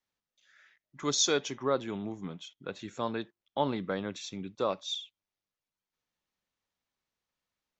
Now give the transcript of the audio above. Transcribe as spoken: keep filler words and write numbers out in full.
It was such a gradual movement that he found it only by noticing the dots.